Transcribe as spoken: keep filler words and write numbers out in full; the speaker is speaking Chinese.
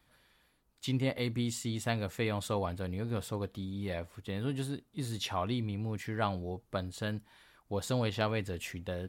今天 A、B、C 三个费用收完之后，你又给我收个 D、E、F， 简单说就是一直巧立名目去让我本身我身为消费者取得